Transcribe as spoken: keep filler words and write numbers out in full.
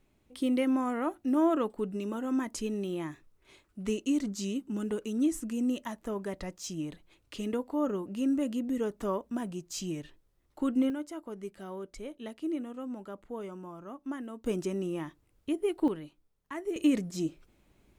Kinde moro, nooro kudni moro matin niya, "Dhi ir ji mondo inyisgi ni athoga tachier, kendo koro gin be gibiro tho ma gichier." Kudni nochako dhi kawo ote, lakini noromo gapuoyo moro ma nopenje niya, "Idhi kure?" "Adhi ir ji."